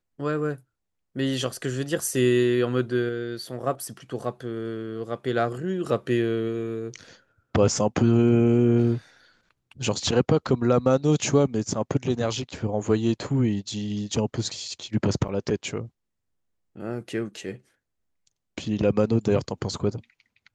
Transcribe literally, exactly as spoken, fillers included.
Ouais, ouais. Mais genre, ce que je veux dire, c'est en mode euh, son rap, c'est plutôt rap, euh, rapper la rue, rapper. euh, Bah, c'est un peu. Genre, je dirais pas comme la mano, tu vois, mais c'est un peu de l'énergie qu'il veut renvoyer et tout, et il dit, il dit un peu ce qui, ce qui lui passe par la tête, tu vois. Ah, ok, ok. Puis la mano, d'ailleurs, t'en penses quoi, toi?